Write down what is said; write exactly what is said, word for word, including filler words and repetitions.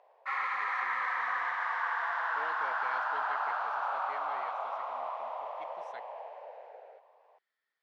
Pero te, te das cuenta que pues esta tienda ya está así como que un poquito seca.